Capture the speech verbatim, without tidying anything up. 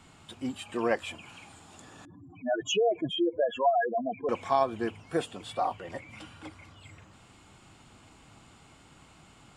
to each direction. Now to check and see if that's right, I'm going to put a positive piston stop in it.